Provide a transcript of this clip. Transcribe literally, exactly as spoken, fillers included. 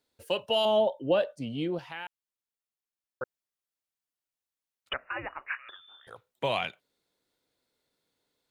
football. What do you have? But